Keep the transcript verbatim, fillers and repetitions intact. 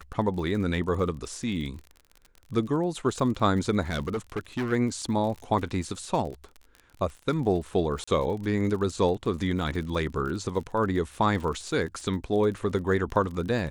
probably in the neighborhood of the sea, the girls were sometimes in the habit of procuring small quantities of salt, a thimbleful or so being the result of the united labors of a party of five or six employed for the greater part of the day.